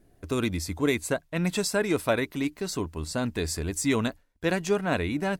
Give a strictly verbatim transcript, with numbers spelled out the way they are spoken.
di sicurezza è necessario fare clic sul pulsante Selezione per aggiornare i dati